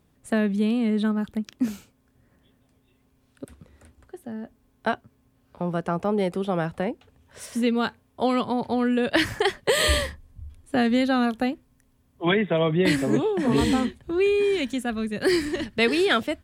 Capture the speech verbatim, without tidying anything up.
Ça va bien, Jean-Martin? Pourquoi ça... Ah, on va t'entendre bientôt, Jean-Martin. Excusez-moi, on, on, on l'a. Ça va bien, Jean-Martin? Oui, ça va bien. Ça va. Ouh, on entend. Oui, OK, ça fonctionne. Ben oui, en fait,